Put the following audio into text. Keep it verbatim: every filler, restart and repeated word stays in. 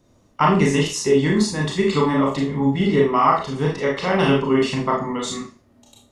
Angesichts der jüngsten Entwicklungen auf dem Immobilienmarkt wird er kleinere Brötchen backen müssen.